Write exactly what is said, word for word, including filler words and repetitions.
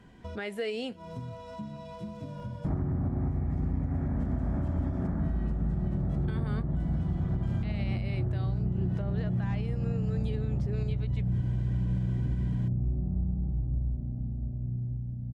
Mas aí... Uhum. É, então, então já tá aí no, no, nível, no nível de...